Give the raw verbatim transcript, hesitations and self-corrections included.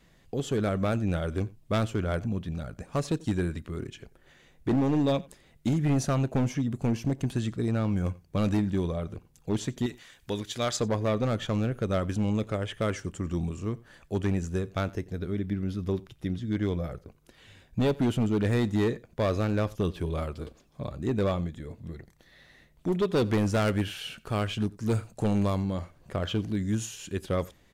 O söyler ben dinlerdim, ben söylerdim o dinlerdi. Hasret giderirdik böylece. Benim onunla iyi bir insanla konuşur gibi konuşmak kimseciklere inanmıyor. Bana deli diyorlardı. Oysa ki balıkçılar sabahlardan akşamlara kadar bizim onunla karşı karşıya oturduğumuzu, o denizde ben teknede öyle birbirimize dalıp gittiğimizi görüyorlardı. Ne yapıyorsunuz öyle hey diye bazen laf da atıyorlardı falan diye devam ediyor bölüm. Burada da benzer bir karşılıklı konumlanma, karşılıklı yüz etrafı